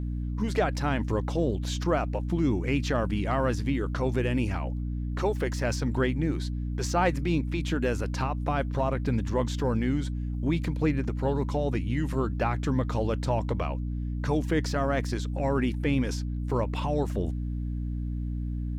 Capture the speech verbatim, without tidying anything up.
Who's got time for a cold, strep, a flu, H R V, R S V, or COVID anyhow? Cofix has some great news. Besides being featured as a top five product in the drugstore news, we completed the protocol that you've heard Doctor McCullough talk about. Cofix R X is already famous for a powerful